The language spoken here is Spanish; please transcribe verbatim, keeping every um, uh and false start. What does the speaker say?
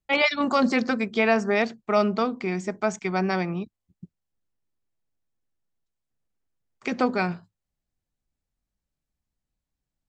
¿Hay algún concierto que quieras ver pronto, que sepas que van a venir? ¿Qué toca?